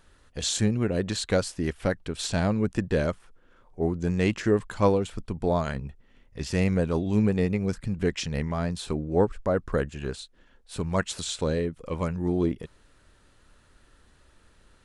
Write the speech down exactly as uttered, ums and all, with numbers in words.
As soon would I discuss the effect of sound with the deaf, or the nature of colors with the blind, as aim at illuminating with conviction a mind so warped by prejudice, so much the slave of unruly